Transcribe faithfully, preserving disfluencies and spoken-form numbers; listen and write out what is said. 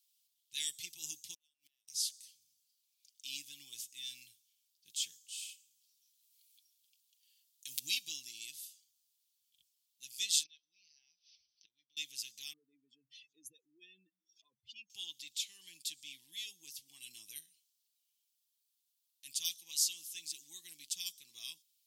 There are people who put on masks, even within the church. And we believe the vision that we have, that we believe is a godly vision, is that when our people determine to be real with one another and talk about some of the things that we're going to be talking about,